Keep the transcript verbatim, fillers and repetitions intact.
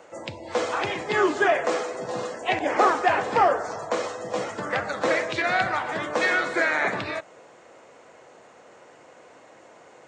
I hate music, and you heard that first. Got the picture? I hate music.